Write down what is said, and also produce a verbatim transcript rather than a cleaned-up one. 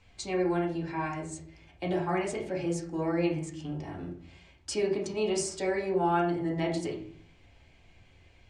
each and every one of you has, and to harness it for His glory and His kingdom, to continue to stir you on in the nudges that